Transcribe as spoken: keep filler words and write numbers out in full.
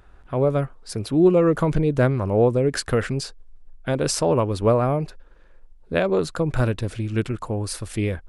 However, since Uller accompanied them on all their excursions, and as Sola was well armed, there was comparatively little cause for fear.